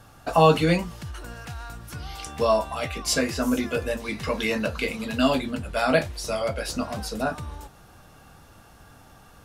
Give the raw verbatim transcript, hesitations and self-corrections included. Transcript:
Arguing. Well, I could say somebody, but then we'd probably end up getting in an argument about it, so I best not answer that.